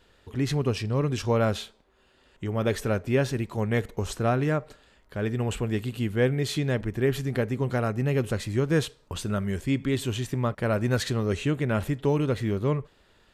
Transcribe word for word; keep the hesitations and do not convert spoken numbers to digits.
Το κλείσιμο των συνόρων της χώρας. Η ομάδα εκστρατείας Reconnect Australia καλεί την ομοσπονδιακή κυβέρνηση να επιτρέψει την κατοίκον καραντίνα για τους ταξιδιώτες, ώστε να μειωθεί η πίεση στο σύστημα καραντίνας ξενοδοχείου και να αρθεί το όριο ταξιδιωτών